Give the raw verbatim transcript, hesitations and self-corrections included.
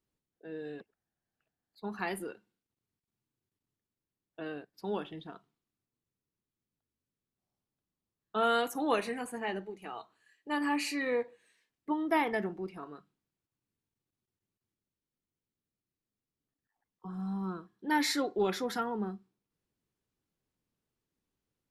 呃，从孩子，呃，从我身上，呃，从我身上撕下来的布条，那它是绷带那种布条吗？啊，那是我受伤了吗？